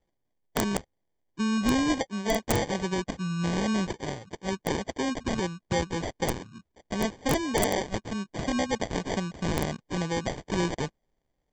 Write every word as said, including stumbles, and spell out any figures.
And use that as a way to manage it. Like that's going to be the biggest thing. And a friend that can turn over the attention in a way that feels